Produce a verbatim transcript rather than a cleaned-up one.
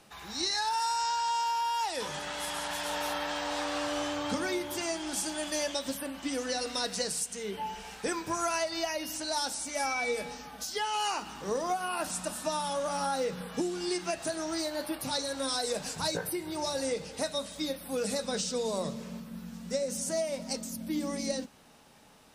Yeah! Greetings in the name of His Imperial Majesty, Emperor Haile Selassie, Jah Rastafari, who liveth and reigneth with I and I, continually, ever faithful, ever sure. They say experience.